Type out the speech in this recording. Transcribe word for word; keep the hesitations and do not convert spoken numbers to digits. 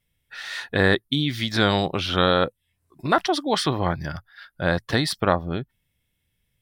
I widzę, że na czas głosowania tej sprawy